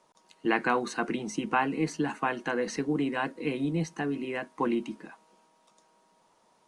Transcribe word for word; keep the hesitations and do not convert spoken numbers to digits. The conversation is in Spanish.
La causa principal es la falta de seguridad e inestabilidad política.